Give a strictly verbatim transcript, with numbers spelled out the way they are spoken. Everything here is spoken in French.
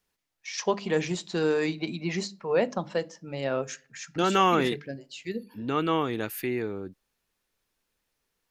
Je crois qu'il a juste, euh, il, est, il est juste poète en fait, mais euh, je, je suis pas Non, sûre non, qu'il ait fait et- plein d'études. non, non, il a fait euh,